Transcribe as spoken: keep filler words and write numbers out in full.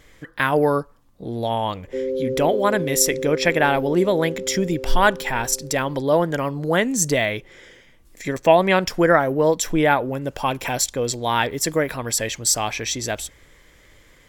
hour long. You don't want to miss it. Go check it out. I will leave a link to the podcast down below. And then on Wednesday, if you're following me on Twitter, I will tweet out when the podcast goes live. It's a great conversation with Sasha. She's absolutely